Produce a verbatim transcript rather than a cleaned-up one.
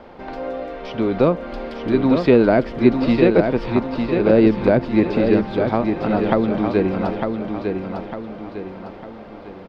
شدو هدا شدو دوزتي على العكس ديال الاتجاه كتفتح الاتجاه لا هي بالعكس ديال الاتجاه مفتوحه. انا نحاول ندوز عليه انا نحاول ندوز عليه انا نحاول ندوز عليه